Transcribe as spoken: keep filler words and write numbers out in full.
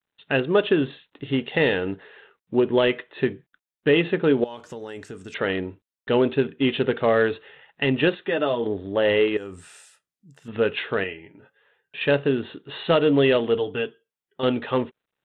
as much as he can, would like to basically walk the length of the train, go into each of the cars, and just get a lay of the train. Sheth is suddenly a little bit uncomfortable